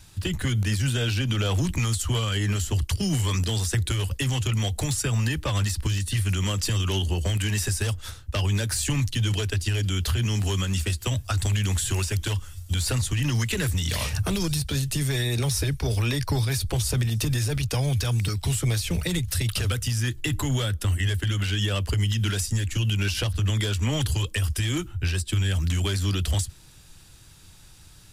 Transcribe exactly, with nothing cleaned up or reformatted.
que des usagers de la route ne soient et ne se retrouvent dans un secteur éventuellement concerné par un dispositif de maintien de l'ordre rendu nécessaire par une action qui devrait attirer de très nombreux manifestants attendus donc sur le secteur de Sainte-Soline au week-end à venir. Un nouveau dispositif est lancé pour l'éco-responsabilité des habitants en termes de consommation électrique. Baptisé EcoWatt, il a fait l'objet hier après-midi de la signature d'une charte d'engagement entre R T E, gestionnaire du réseau de transport,